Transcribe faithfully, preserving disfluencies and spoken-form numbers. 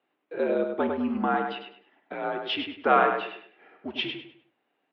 э, понимать, э, читать, учить